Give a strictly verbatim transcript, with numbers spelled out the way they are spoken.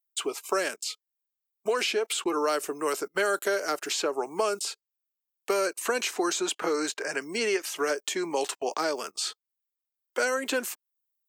with France. More ships would arrive from North America after several months, but French forces posed an immediate threat to multiple islands. Barrington